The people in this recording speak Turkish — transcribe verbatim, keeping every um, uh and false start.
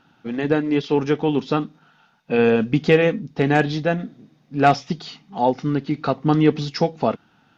Neden diye soracak olursan e, bir kere tenerciden lastik altındaki katman yapısı çok farklı.